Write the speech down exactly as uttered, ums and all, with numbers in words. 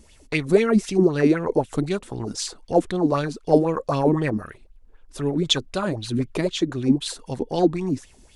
A very thin layer of forgetfulness often lies over our memory, through which at times we catch a glimpse of all beneath.